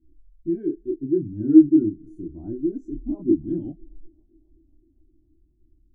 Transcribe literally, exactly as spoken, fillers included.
Is, is your marriage going to survive this? It probably will.